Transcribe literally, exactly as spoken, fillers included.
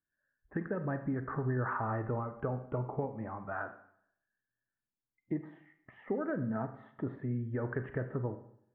I think that might be a career high, though don't don't quote me on that. It's sort of nuts to see Jokic get to the